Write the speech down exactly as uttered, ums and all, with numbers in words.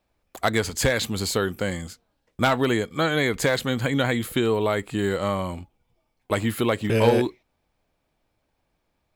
I guess, attachments to certain things. Not really, a, not any attachment. You know how you feel like you're, um, like you feel like you yeah. owe.